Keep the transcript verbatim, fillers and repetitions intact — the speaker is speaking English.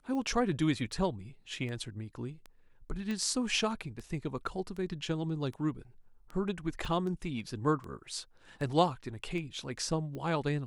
"I will try to do as you tell me," she answered meekly, "but it is so shocking to think of a cultivated gentleman like Reuben, herded with common thieves and murderers, and locked in a cage like some wild animal.